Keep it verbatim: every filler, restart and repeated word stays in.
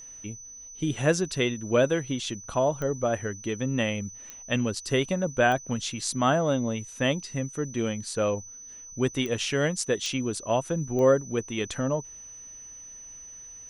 He hesitated whether he should call her by her given name, and was taken aback when she smilingly thanked him for doing so, with the assurance that she was often bored with the eternal